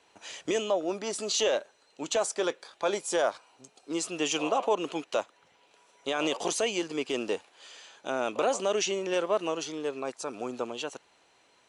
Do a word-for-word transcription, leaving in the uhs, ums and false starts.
Мен мына он бесінші учаскелік полиция несінде жүрдім да, опорный пунктта. Яғни Құрсай елді мекенінде. Біраз нарушениелер бар, нарушениелерін айтсам мойындамай жатыр.